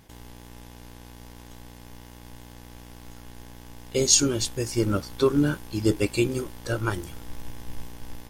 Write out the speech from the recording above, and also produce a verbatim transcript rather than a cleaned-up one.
Es una especie nocturna y de pequeño tamaño.